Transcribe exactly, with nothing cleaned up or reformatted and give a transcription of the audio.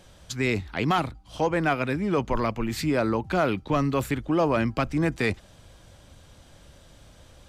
de Aimar, joven agredido por la policía local cuando circulaba en patinete.